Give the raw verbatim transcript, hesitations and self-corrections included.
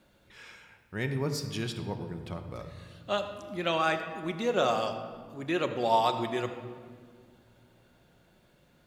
Randy, what's the gist of what we're going to talk about? Uh, you know, I we did a we did a blog, we did a